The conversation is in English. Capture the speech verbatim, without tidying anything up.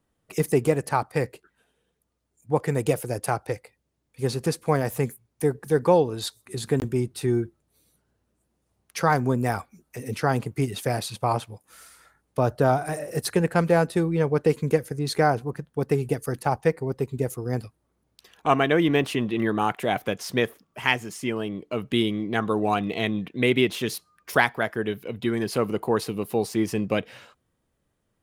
if they get a top pick, what can they get for that top pick? Because at this point, I think their their goal is is going to be to try and win now and, and try and compete as fast as possible. But uh, it's going to come down to, you know, what they can get for these guys, what could, what they can get for a top pick or what they can get for Randall. Um, I know you mentioned in your mock draft that Smith has a ceiling of being number one, and maybe it's just track record of, of doing this over the course of a full season. But